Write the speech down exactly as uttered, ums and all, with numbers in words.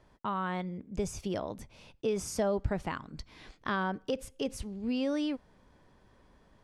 on this field is so profound. Um, it's it's really